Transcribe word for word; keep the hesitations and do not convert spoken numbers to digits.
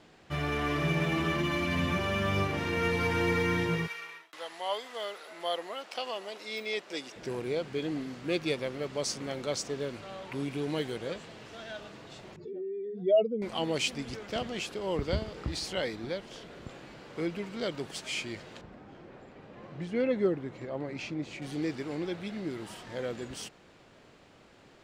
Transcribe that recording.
Mavi Marmara tamamen iyi niyetle gitti oraya. Benim medyadan ve basından, gazeteden duyduğuma göre yardım amaçlı gitti ama işte orada İsrailler öldürdüler dokuz kişiyi. Biz öyle gördük ama işin iç yüzü nedir onu da bilmiyoruz herhalde biz.